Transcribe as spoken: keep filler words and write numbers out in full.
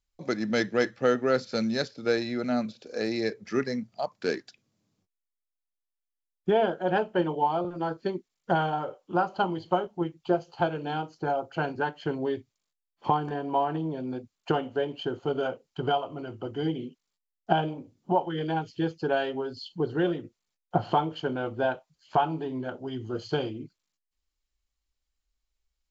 but you made great progress, and yesterday you announced a drilling update. Yeah, it has been a while, and I think uh, last time we spoke, we just had announced our transaction with Hainan Mining and the joint venture for the development of Bougouni. And what we announced yesterday was, was really a function of that funding that we've received.